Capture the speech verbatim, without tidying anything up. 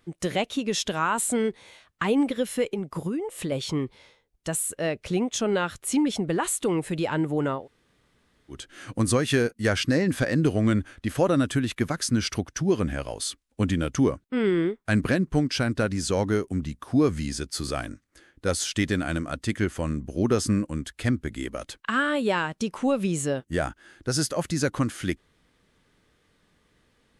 Dreckige Straßen, Eingriffe in Grünflächen. Das äh, klingt schon nach ziemlichen Belastungen für die Anwohner. Gut. Und solche ja schnellen Veränderungen, die fordern natürlich gewachsene Strukturen heraus. Und die Natur. Mhm. Ein Brennpunkt scheint da die Sorge um die Kurwiese zu sein. Das steht in einem Artikel von Brodersen und Kempe-Gebert. Ah ja, die Kurwiese. Ja, das ist oft dieser Konflikt.